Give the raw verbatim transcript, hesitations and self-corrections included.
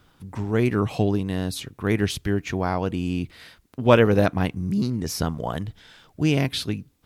greater holiness or greater spirituality, whatever that might mean to someone, we actually